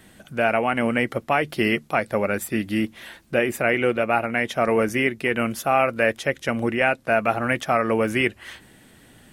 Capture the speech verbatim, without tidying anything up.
د روانې اونۍ په پای کې پای ته ورسیږي. د اسرایل د بهرنی چارو وزیر ګیدون سار د چک جمهوریت د بهرنی چارو وزیر